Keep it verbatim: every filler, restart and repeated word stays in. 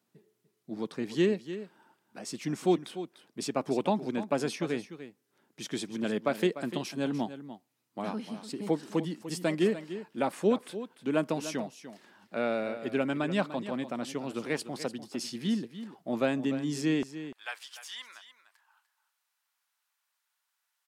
ou votre évier, bah, c'est une faute. Mais ce n'est pas pour autant que vous n'êtes pas assuré, puisque vous ne l'avez pas fait intentionnellement. Voilà. Il oui. faut, faut distinguer la faute de l'intention. Euh, et de la même manière, quand on est en assurance de responsabilité civile, on va indemniser la victime